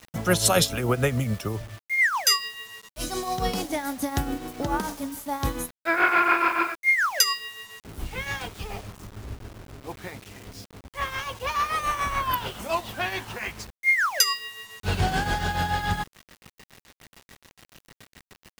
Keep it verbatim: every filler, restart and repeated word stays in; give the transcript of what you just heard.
precisely when they mean to. Making my way downtown, walking fast. Pancakes! No pancakes. Pancakes! No pancakes!